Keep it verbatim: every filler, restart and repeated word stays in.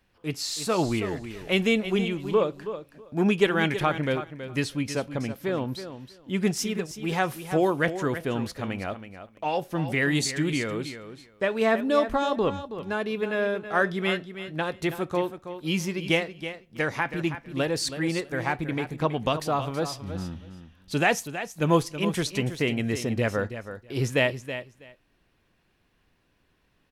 It's so, it's weird. so weird. And then and when, then you when look, you look, when we get around to talking about, talking about this week's, this week's upcoming, upcoming films, films, you can see you can that see we have we four, have retro, four retro films coming up, coming up all from all various, from various studios, studios that we have, that no, we have problem. no problem. Not even an argument, argument, not difficult, not difficult easy, to, easy get. to get. They're happy, They're happy to let us screen it. They're happy to make a couple bucks off of us. So that's so that's the most interesting thing in this endeavor is that